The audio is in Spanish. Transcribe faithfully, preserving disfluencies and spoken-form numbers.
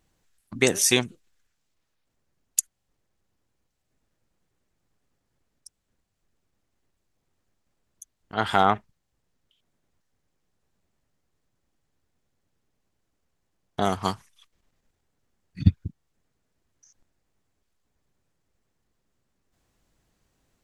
Bien, sí. Ajá. Ajá.